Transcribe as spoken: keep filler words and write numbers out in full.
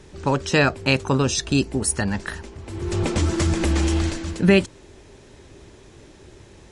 počeo ekološki ustanak. Već